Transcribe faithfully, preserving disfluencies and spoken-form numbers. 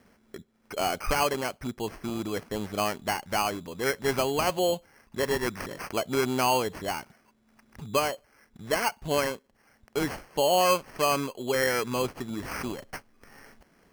uh, crowding up people's food with things that aren't that valuable. There, there's a level that it exists. Let me acknowledge that. But that point is far from where most of you see it.